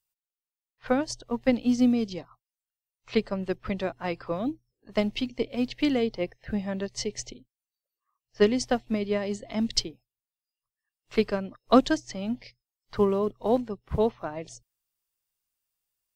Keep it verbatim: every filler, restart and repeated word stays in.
First, open Easy Media. Click on the printer icon, then pick the H P LaTeX three sixty. The list of media is empty. Click on AutoSync to load all the profiles.